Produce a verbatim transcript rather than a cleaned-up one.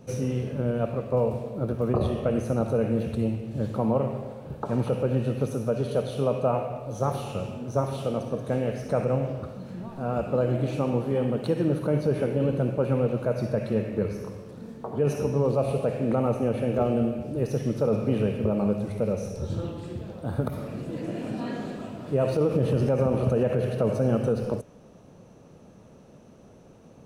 A propos wypowiedzi pani senator Agnieszki Komor, ja muszę powiedzieć, że przez te dwadzieścia trzy lata zawsze, zawsze na spotkaniach z kadrą pedagogiczną mówiłem, no kiedy my w końcu osiągniemy ten poziom edukacji taki jak w Bielsku. Bielsko było zawsze takim dla nas nieosiągalnym, jesteśmy coraz bliżej chyba nawet już teraz. I absolutnie się zgadzam, że ta jakość kształcenia to jest podstawa.